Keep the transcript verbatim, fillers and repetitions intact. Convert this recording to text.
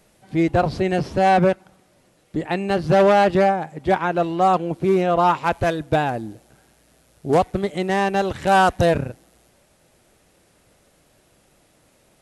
في درسنا السابق بأن الزواج جعل الله فيه راحة البال واطمئنان الخاطر